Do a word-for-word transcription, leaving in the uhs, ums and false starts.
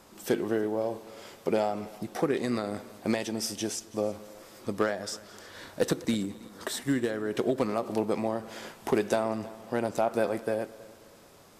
fit very well. But um, you put it in the, imagine this is just the, the brass. I took the screwdriver to open it up a little bit more, put it down right on top of that like that,